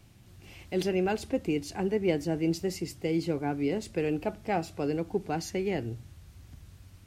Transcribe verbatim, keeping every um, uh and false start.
Els animals petits han de viatjar dins de cistells o gàbies, però en cap cas poden ocupar seient.